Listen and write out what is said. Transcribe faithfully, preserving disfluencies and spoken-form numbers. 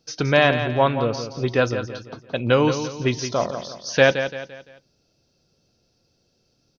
is the man who wanders the desert and knows these stars, said,